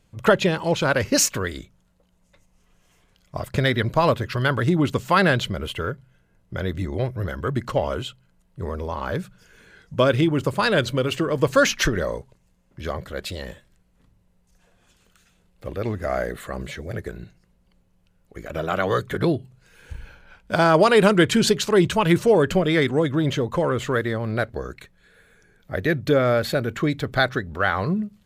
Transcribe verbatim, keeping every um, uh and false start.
Chrétien also had a history of Canadian politics. Remember, he was the finance minister. Many of you won't remember because you weren't alive. But he was the finance minister of the first Trudeau, Jean Chrétien. The little guy from Shawinigan. We got a lot of work to do. Uh, one eight hundred two six three two four two eight, Roy Green Show, Chorus Radio Network. I did uh, send a tweet to Patrick Brown